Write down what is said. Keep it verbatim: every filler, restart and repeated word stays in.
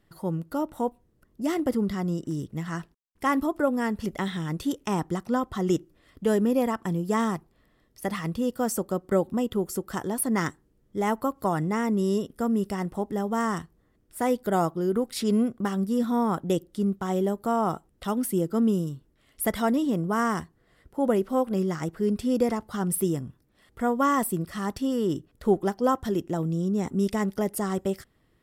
คมก็พบย่านปทุมธานีอีกนะคะการพบโรงงานผลิตอาหารที่แอบลักลอบผลิตโดยไม่ได้รับอนุญาตสถานที่ก็สกปรกไม่ถูกสุขลักษณะแล้วก็ก่อนหน้านี้ก็มีการพบแล้วว่าไส้กรอกหรือลูกชิ้นบางยี่ห้อเด็กกินไปแล้วก็ท้องเสียก็มีสะท้อนให้เห็นว่าผู้บริโภคในหลายพื้นที่ได้รับความเสี่ยงเพราะว่าสินค้าที่ถูกลักลอบผลิตเหล่านี้เนี่ยมีการกระจายไป